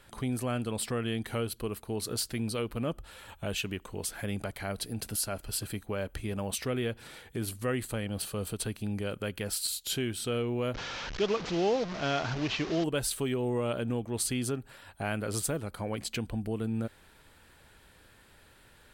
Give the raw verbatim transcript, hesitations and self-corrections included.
Queensland and Australian coast, but of course as things open up, uh, she'll be of course heading back out into the South Pacific, where P and O Australia is very famous for, for taking uh, their guests to. So uh, good luck to all. Uh, I wish you all the best for your uh, inaugural season, and as I said, I can't wait to jump on board and uh,